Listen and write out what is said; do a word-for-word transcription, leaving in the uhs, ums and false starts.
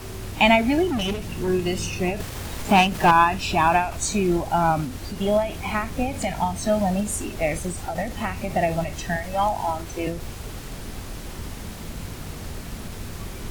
And I really made it through this trip. Thank God. Shout out to um, Pedialyte packets. And also, let me see, there's this other packet that I want to turn y'all on to.